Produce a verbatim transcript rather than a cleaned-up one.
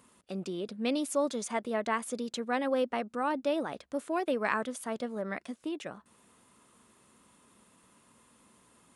Indeed, many soldiers had the audacity to run away by broad daylight before they were out of sight of Limerick Cathedral.